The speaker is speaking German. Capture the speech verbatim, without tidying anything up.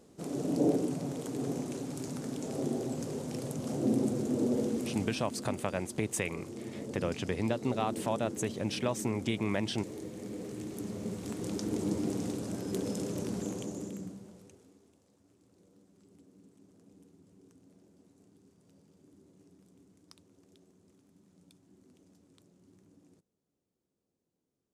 Bischofskonferenz Betzing. Der Deutsche Behindertenrat fordert sich entschlossen gegen Menschen.